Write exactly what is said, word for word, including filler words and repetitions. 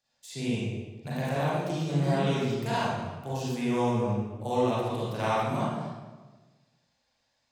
Συ, να καταλάβω τι γενεαλογικά πώς βιώνουν όλο αυτό το τραύμα